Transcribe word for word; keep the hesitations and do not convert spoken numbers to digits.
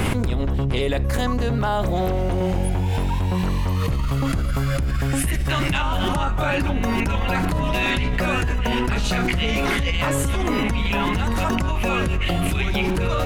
chignon et la crème de marron. C'est un arbre à ballon dans la cour de l'école. À chaque récréation, il en attrape au vol. Voyez comme